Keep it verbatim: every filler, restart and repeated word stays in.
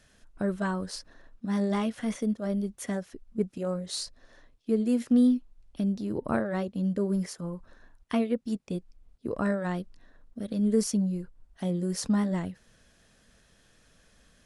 Our vows, my life has entwined itself with yours. You leave me, and you are right in doing so. I repeat it, you are right, but in losing you, I lose my life.